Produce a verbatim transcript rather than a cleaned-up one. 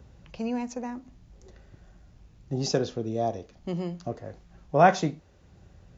Can you answer that? You said it's for the attic. Mm-hmm. Okay. Well, actually,